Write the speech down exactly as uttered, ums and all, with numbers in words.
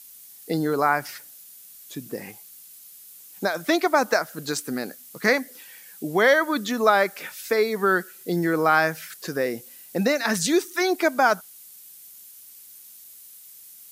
in your life today? Now, think about that for just a minute, okay? Where would you like favor in your life today? And then as you think about